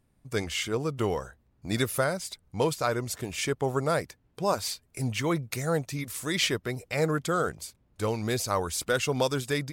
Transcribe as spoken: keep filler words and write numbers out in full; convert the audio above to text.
Something she'll adore. Need it fast? Most items can ship overnight. Plus, enjoy guaranteed free shipping and returns. Don't miss our special Mother's Day deal.